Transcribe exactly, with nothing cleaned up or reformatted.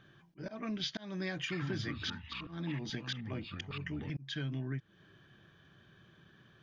Without understanding the actual physics, some animals exploit total internal re